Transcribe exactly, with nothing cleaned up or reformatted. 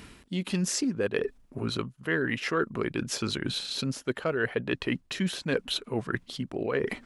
You can see that it was a very short-bladed scissors, since the cutter had to take two snips over to keep away.